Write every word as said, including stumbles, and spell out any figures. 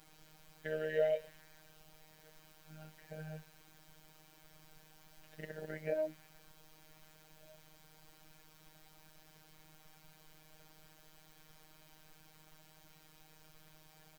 Here we go. Okay. Here we go.